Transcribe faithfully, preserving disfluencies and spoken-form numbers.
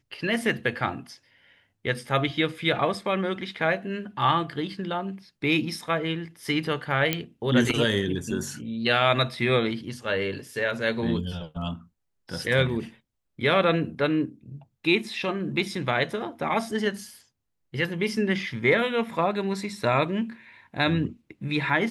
Knesset bekannt? Jetzt habe ich hier vier Auswahlmöglichkeiten. A. Griechenland, B. Israel, C. Türkei oder D. Israel ist Ägypten. es. Ja, natürlich, Israel. Sehr, sehr gut. Ja, das Sehr kenne gut. ich. Ja, dann, dann geht's schon ein bisschen weiter. Das ist jetzt, ist jetzt ein bisschen eine schwerere Frage, muss ich sagen. Hm. Ähm, wie heißt